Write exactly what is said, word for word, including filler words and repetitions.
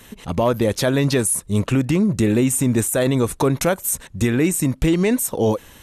about their challenges, including delays in the signing of contracts, delays in payments, or